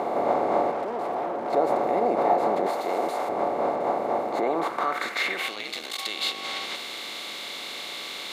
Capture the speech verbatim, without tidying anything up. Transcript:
Just any passengers, James. James puffed cheerfully into the station.